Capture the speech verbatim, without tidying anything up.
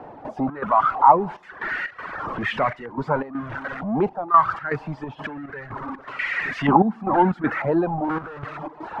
Sinne wach auf, die Stadt Jerusalem, Mitternacht heißt diese Stunde. Sie rufen uns mit hellem Munde,